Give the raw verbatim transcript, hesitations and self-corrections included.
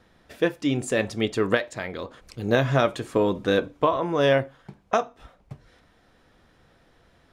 fifteen centimeter rectangle. I now have to fold the bottom layer up